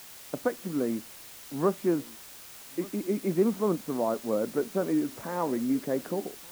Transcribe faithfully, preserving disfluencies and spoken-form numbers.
effectively, Russia's, is influence the right word, but certainly it's powering U K courts.